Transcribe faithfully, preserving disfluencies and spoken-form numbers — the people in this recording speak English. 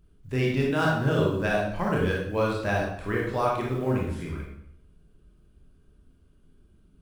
They did not know that part of it was that three o'clock in the morning feeling.